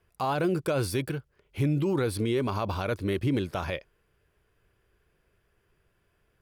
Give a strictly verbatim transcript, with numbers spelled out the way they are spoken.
Ironing کا ذکر ہندو رزمیے مہابھارت میں بھی ملتا ہے۔